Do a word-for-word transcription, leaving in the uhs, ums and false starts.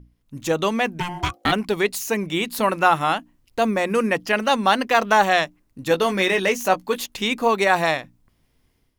ਜਦੋਂ ਮੈਂ ਦਿਨ ਦੇ ਅੰਤ ਵਿੱਚ ਸੰਗੀਤ ਸੁਣਦਾ ਹਾਂ ਤਾਂ ਮੈਨੂੰ ਨੱਚਣ ਦਾ ਮਨ ਕਰਦਾ ਹੈ ਜਦੋਂ ਮੇਰੇ ਲਈ ਸਭ ਕੁੱਝ ਠੀਕ ਹੋ ਗਿਆ ਹੈ।